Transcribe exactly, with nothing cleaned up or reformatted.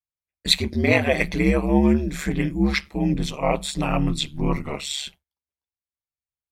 Es gibt mehrere Erklärungen für den Ursprung des Ortsnamens Burgos.